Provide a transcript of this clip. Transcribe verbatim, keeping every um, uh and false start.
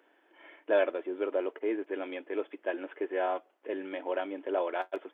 La verdad sí es verdad lo que dices, el ambiente del hospital no es que sea el mejor ambiente laboral, pues